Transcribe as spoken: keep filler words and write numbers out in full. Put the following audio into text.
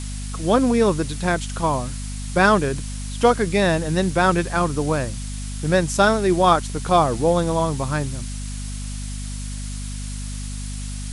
One wheel of the detached car bounded, struck again, and then bounded out of the way. The men silently watched the car rolling along behind them.